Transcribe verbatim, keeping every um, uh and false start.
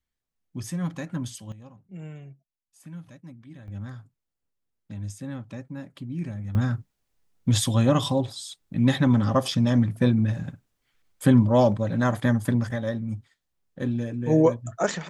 والسينما بتاعتنا مش صغيرة، امم. السينما بتاعتنا كبيرة يا جماعة. يعني السينما بتاعتنا كبيرة يا جماعة، مش صغيرة خالص. إن إحنا ما نعرفش نعمل فيلم فيلم رعب، ولا نعرف نعمل فيلم خيال علمي. ال ال هو ال اخر